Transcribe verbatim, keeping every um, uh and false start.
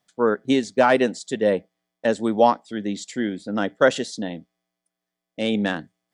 for his guidance today as we walk through these truths. In thy precious name, amen.